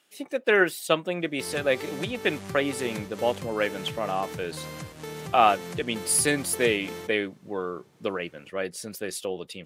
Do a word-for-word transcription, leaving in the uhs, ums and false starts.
I think that there's something to be said. Like, we've been praising the Baltimore Ravens front office. Uh, I mean, since they they were the Ravens, right? Since they stole the team